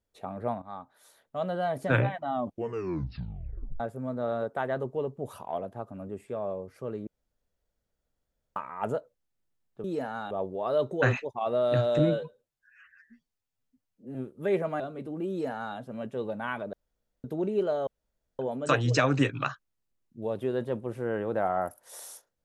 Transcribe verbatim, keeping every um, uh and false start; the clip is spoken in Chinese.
强盛哈。然后呢，但是现在呢，国内啊什么的，大家都过得不好了，他可能就需要设立靶子，对吧？我的过得不好的，嗯，为什么没独立呀？什么这个那个的，独立了，我们转移焦点吧。我觉得这不是有点